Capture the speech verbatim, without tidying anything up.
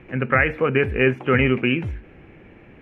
and the price for this is twenty rupees.